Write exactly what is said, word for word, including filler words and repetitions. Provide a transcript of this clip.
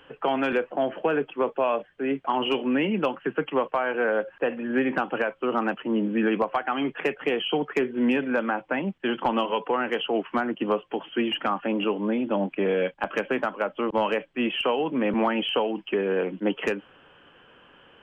Parce qu'on a le front froid là, qui va passer en journée, donc c'est ça qui va faire euh, stabiliser les températures en après-midi. Là. Il va faire quand même très, très chaud, très humide le matin. C'est juste qu'on n'aura pas un réchauffement là, qui va se poursuivre jusqu'en fin de journée. Donc, euh, après ça, les températures vont rester chaudes, mais moins chaudes que mercredi.